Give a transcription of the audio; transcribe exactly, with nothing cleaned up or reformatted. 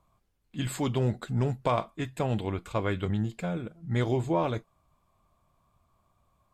Il faut donc non pas étendre le travail dominical, mais revoir la